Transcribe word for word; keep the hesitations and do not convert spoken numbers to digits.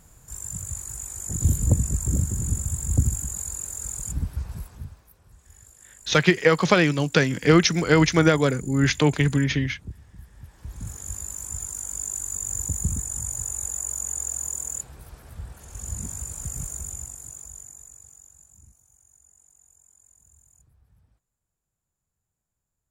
Só que é o que eu falei, eu não tenho. Eu te, eu te mandei agora, os tokens bonitinhos.